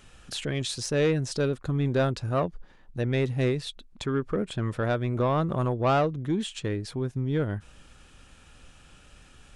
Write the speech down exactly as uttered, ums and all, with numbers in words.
Strange to say, instead of coming down to help, they made haste to reproach him for having gone on a wild goose chase with Muir.